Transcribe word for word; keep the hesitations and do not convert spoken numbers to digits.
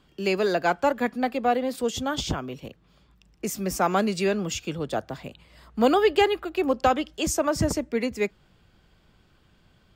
Level लगातार घटना के बारे में सोचना शामिल है। इसमें सामान्य जीवन मुश्किल हो जाता है। मनोवैज्ञानिकों के मुताबिक इस समस्या से पीड़ित व्यक्ति